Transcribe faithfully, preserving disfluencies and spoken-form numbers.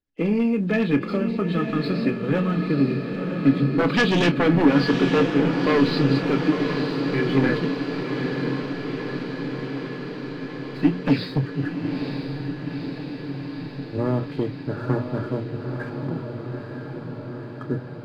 Eh ben, c'est la première fois que j'entends ça, c'est vraiment curieux. Et puis, bon, après, je l'ai pas lu, hein, c'est peut-être pas aussi dystopique que j'imagine. Si. Ok.